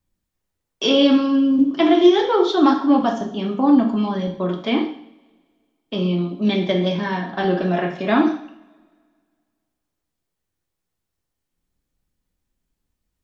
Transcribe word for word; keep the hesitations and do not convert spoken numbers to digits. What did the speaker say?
Em, en realidad lo uso más como pasatiempo, no como deporte. Em, ¿me entendés a, a lo que me refiero?